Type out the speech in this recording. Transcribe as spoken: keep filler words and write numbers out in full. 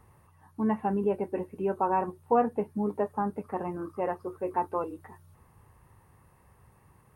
Una familia que prefirió pagar fuertes multas antes que renunciar a su fe católica.